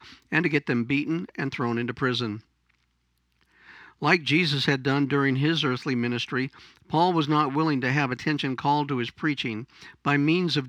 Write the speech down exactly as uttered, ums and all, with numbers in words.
and to get them beaten and thrown into prison. Like Jesus had done during his earthly ministry, Paul was not willing to have attention called to his preaching by means of